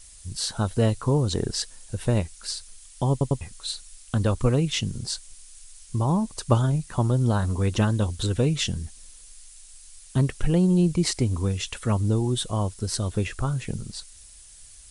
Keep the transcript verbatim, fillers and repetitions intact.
have their causes, effects, objects, and operations, marked by common language and observation, and plainly distinguished from those of the selfish passions.